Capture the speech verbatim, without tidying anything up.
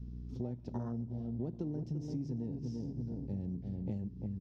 reflect on what the Lenten season is, and and and